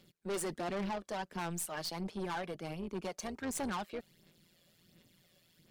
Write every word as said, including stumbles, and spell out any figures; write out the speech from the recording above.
Visit BetterHelp.com slash NPR today to get ten percent off your